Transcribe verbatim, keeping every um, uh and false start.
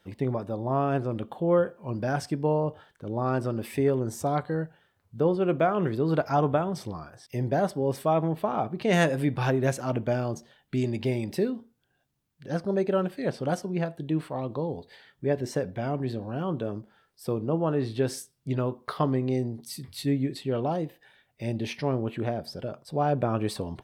You think about the lines on the court, on basketball, the lines on the field in soccer. Those are the boundaries. Those are the out of bounds lines. In basketball, it's five on five. We can't have everybody that's out of bounds be in the game too. That's going to make it unfair. So that's what we have to do for our goals. We have to set boundaries around them so no one is just, you know, coming in to, to you to your life and destroying what you have set up. That's why a boundary is so important.